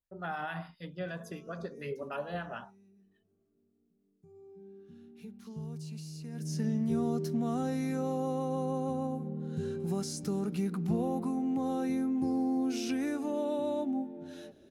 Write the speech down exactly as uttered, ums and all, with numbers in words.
Nhưng mà hình như là chị có chuyện gì muốn nói với em à? И плотью сердце льнет мое, в восторге к Богу моему живому.